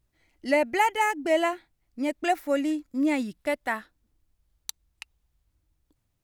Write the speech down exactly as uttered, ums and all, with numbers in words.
Le Bladagbe la, nye kple Foli míayi ke ta.